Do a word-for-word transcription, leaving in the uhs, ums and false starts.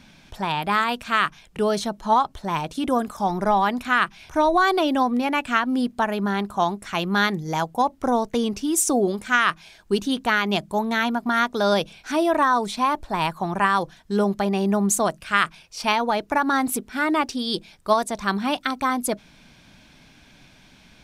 แผลได้ค่ะโดยเฉพาะแผลที่โดนของร้อนค่ะเพราะว่าในนมเนี่ยนะคะมีปริมาณของไขมันแล้วก็โปรตีนที่สูงค่ะวิธีการเนี่ยก็ง่ายมากๆเลยให้เราแช่แผลของเราลงไปในนมสดค่ะแช่ไว้ประมาณสิบห้านาทีก็จะทำให้อาการเจ็บ